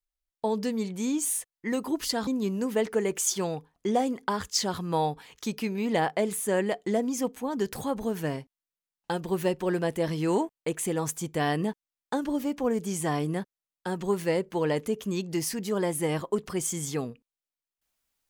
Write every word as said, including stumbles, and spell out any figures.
En deux mille dix, le groupe signe une nouvelle collection, Line Art Charmant, qui cumule à elle seule la mise au point de trois brevets. Un brevet pour le matériau, Excellence Titane, un brevet pour le design, un brevet pour la technique de soudure laser haute précision.